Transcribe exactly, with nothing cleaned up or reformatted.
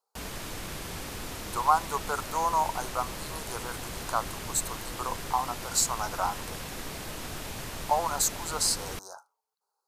Domando perdono ai bambini di aver dedicato questo libro a una persona grande. Ho una scusa seria.